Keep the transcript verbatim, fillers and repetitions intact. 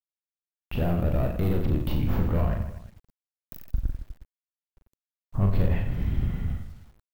Java.awt for drawing. Okay.